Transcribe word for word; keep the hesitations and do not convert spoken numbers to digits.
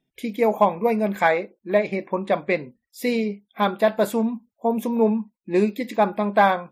ที่เกี่ยวข้องด้วยเงื่อนไขและเหตุผลจําเป็น สี่ ห้ามจัดประชุมโฮมชุมนุมหรือกิจกรรมต่าง